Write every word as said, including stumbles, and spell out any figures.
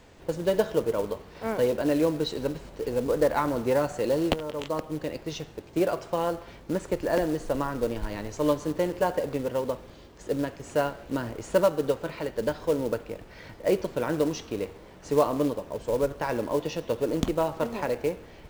بس بده يدخله بروضه. مم. طيب انا اليوم بش اذا بفت اذا بقدر اعمل دراسه للروضات ممكن اكتشف كثير اطفال مسكه القلم لسه ما عنده نهايه، يعني صار لهم سنتين ثلاثه ابني بالروضه بس ابنك لسه ما هي، السبب بده مرحله تدخل مبكر. اي طفل عنده مشكله سواء بالنطق او صعوبه بالتعلم او تشتت والانتباه فرط حركه